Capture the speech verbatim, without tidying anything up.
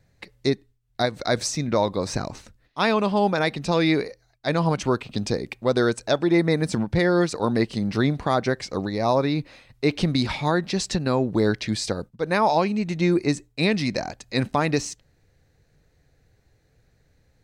it I've I've seen it all go south. I own a home, and I can tell you, I know how much work it can take. Whether it's everyday maintenance and repairs or making dream projects a reality, it can be hard just to know where to start. But now all you need to do is Angie that and find a